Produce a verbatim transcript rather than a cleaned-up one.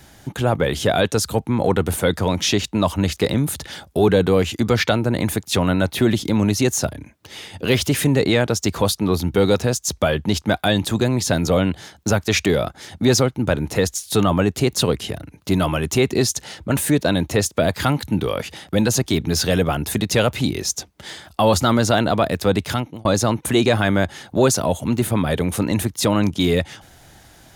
Klar, welche Altersgruppen oder Bevölkerungsschichten noch nicht geimpft oder durch überstandene Infektionen natürlich immunisiert seien. Richtig finde er, dass die kostenlosen Bürgertests bald nicht mehr allen zugänglich sein sollen, sagte Stöhr. Wir sollten bei den Tests zur Normalität zurückkehren. Die Normalität ist, man führt einen Test bei Erkrankten durch, wenn das Ergebnis relevant für die Therapie ist. Ausnahme seien aber etwa die Krankenhäuser und Pflegeheime, wo es auch um die Vermeidung von Infektionen gehe